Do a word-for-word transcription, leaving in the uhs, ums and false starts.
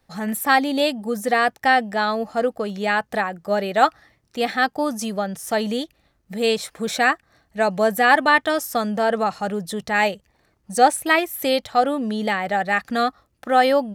भन्सालीले गुजरातका गाउँहरूको यात्रा गरेर त्यहाँको जीवनशैली, वेशभूषा र बजारबाट सन्दर्भहरू जुटाए, जसलाई सेटहरू मिलाएर राख्न प्रयोग